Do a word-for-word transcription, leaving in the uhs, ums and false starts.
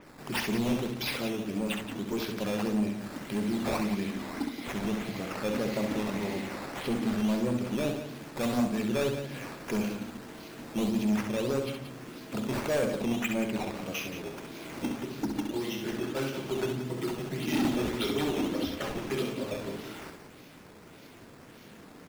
эксперименты психологии, может быть, больше пораженный других людей. Хотя там тоже было столько же моментов. Я, команда играет, то мы будем исправлять, пропускаю, а потом начинает это хорошо. Так что по